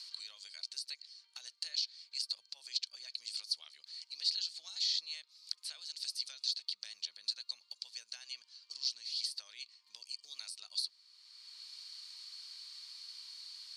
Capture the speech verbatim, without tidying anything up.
queerowych artystek, ale też jest to opowieść o jakimś Wrocławiu. I myślę, że właśnie cały ten festiwal też taki będzie, będzie taką opowiadaniem różnych historii, bo i u nas dla osób